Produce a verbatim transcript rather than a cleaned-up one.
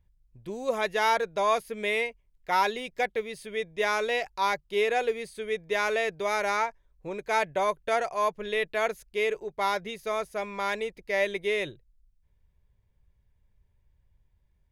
दू हजार दसमे कालीकट विश्वविद्यालय आ केरल विश्वविद्यालय द्वारा हुनका डॉक्टर ऑफ लेटर्स केर उपाधिसँ सम्मानित कयल गेल।